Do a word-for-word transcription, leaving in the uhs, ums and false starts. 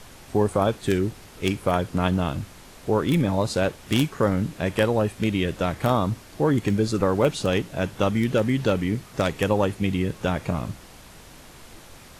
four five two, eight five nine nine, or email us at b crone at get a life media dot com, or you can visit our website at w w w dot get a life media dot com.